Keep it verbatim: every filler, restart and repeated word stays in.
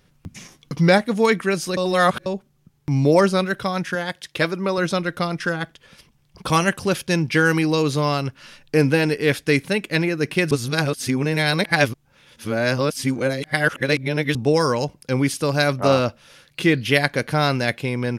McAvoy, Grizzly, Araujo, Moore's under contract, Kevin Miller's under contract, Connor Clifton, Jeremy Lozon, and then if they think any of the kids was have let's see what I have gonna get Boral, and we still have the uh, kid Jack Akan that came in